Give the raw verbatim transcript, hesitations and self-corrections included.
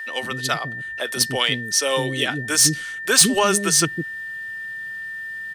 over the top at this point. So yeah, this this was the